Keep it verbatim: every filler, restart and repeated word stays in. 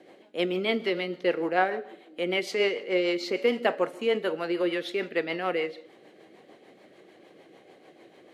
eminentemente rural, en ese eh, setenta por ciento, como digo yo siempre, menores